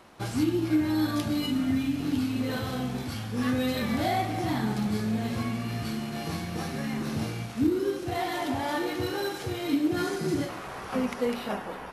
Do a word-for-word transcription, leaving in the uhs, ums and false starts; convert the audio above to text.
Please stay shuffled.